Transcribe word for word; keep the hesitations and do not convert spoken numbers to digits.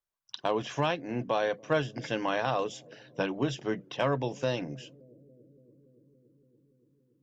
I was frightened by a presence in my house that whispered terrible things.